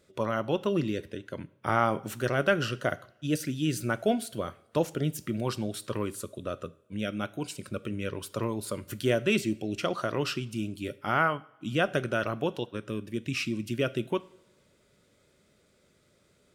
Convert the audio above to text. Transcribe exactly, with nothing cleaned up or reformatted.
поработал электриком. А в городах же как? Если есть знакомство, то, в принципе, можно устроиться куда-то. У меня однокурсник, например, устроился в геодезию и получал хорошие деньги. А я тогда работал, это две тысячи девятый год,